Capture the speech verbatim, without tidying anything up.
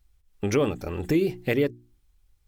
Джонатан, ты, Ред...